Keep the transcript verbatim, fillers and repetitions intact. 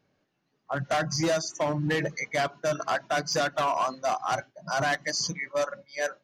Artaxias founded a capital, Artaxata, on the Arachus River near